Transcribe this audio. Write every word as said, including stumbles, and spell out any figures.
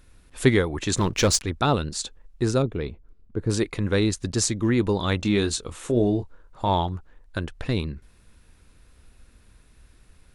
A figure which is not justly balanced is ugly, because it conveys the disagreeable ideas of fall, harm, and pain.